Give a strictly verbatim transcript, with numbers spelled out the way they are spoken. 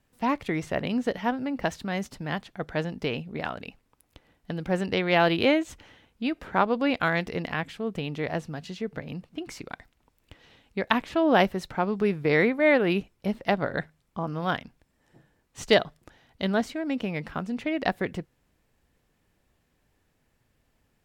factory settings that haven't been customized to match our present day reality. And the present day reality is you probably aren't in actual danger as much as your brain thinks you are. Your actual life is probably very rarely, if ever, on the line. Still, unless you are making a concentrated effort to